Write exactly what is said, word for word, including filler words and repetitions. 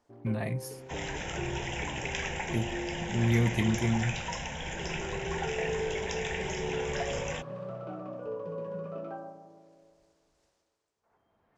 Nice. New thinking.